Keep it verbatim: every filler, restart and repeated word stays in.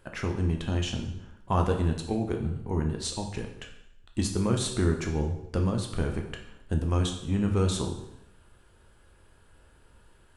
natural imitation, either in its organ or in its object, is the most spiritual, the most perfect, and the most universal.